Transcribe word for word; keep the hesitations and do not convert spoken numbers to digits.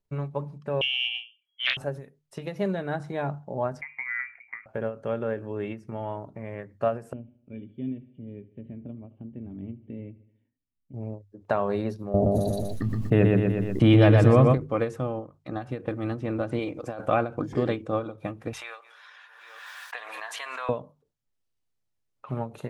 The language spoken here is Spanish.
un poquito, o sea, si- siguen siendo en Asia o Asia, pero todo lo del budismo, eh, todas estas religiones que se centran bastante en la mente, eh, el taoísmo, el, y dale, supongo que por eso en Asia terminan siendo así, o sea, toda la cultura y todo lo que han crecido termina siendo como que